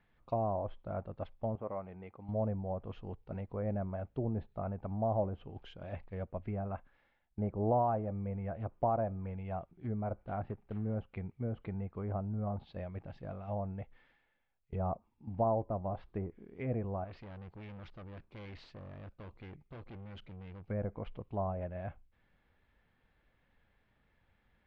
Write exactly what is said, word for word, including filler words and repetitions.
kaaosta ja tota sponsoroinnin niin kuin monimuotoisuutta niin kuin enemmän ja tunnistaa niitä mahdollisuuksia ehkä jopa vielä niin kuin laajemmin ja, ja paremmin ja ymmärtää sitten myöskin, myöskin niin kuin ihan nyansseja, mitä siellä on. Niin, ja valtavasti erilaisia niin kuin innostavia keissejä ja toki, toki myöskin niin kuin verkostot laajenee.